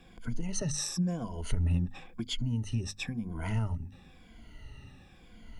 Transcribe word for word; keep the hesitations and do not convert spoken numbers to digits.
for there's a smell from him which means he is turning round.